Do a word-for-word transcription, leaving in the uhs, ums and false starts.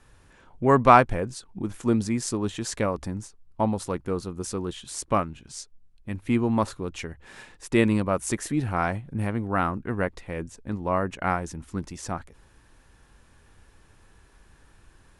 were bipeds with flimsy siliceous skeletons, almost like those of the siliceous sponges, and feeble musculature, standing about six feet high and having round, erect heads and large eyes and flinty sockets.